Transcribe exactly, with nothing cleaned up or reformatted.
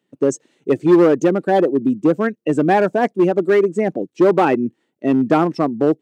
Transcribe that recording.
this. If he were a Democrat, it would be different. As a matter of fact, we have a great example. Joe Biden and Donald Trump both